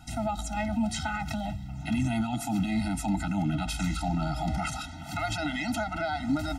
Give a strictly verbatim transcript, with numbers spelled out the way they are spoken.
verwachten waar je op moet schakelen. En iedereen wil ook voor, dingen, voor elkaar doen en dat vind ik gewoon, uh, gewoon prachtig. En wij zijn een infrabedrijf met een